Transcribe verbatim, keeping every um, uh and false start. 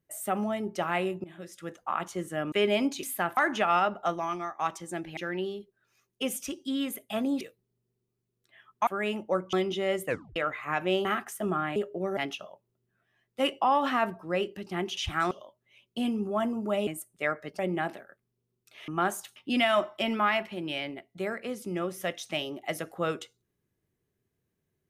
someone diagnosed with autism fit into stuff. Our job along our autism journey is to ease any offering or challenges that they're having, maximize or potential. They all have great potential challenge in one way is their potential another. Must, you know, in my opinion, there is no such thing as a quote